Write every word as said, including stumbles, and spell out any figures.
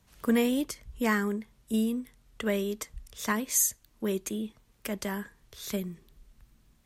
Gwneud, iawn, un, dweud, llais, wedi, gyda, llyn.